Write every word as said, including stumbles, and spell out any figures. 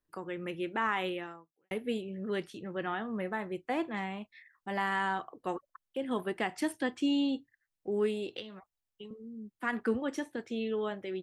có cái mấy cái bài ờ, đấy vì vừa chị vừa nói mấy bài về Tết này, hoặc là có kết hợp với cả Chester T. Ui em em fan cứng của Chester T luôn, tại vì